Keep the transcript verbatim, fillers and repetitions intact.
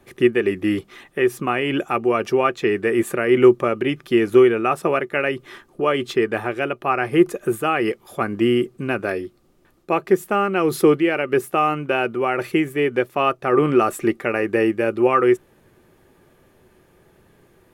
کېدلې دي. اسماعیل ابو عجوا چې د اسرایلو په برید کې زوی له لاس ورکړی وایي چې د هغه لپاره هیڅ ځای خوندي نه دی. پاکستان او سعودي عربستان د دوه اړخیزې دفاع تړون لاسلیک کړی دی. د دواړو